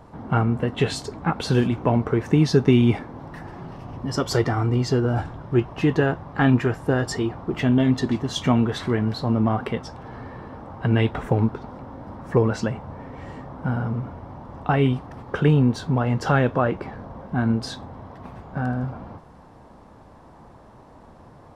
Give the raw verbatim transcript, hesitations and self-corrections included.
Um, they're just absolutely bomb-proof. These are the, it's upside down, these are the Rigida Andra thirty, which are known to be the strongest rims on the market, and they perform flawlessly. Um, I cleaned my entire bike and uh,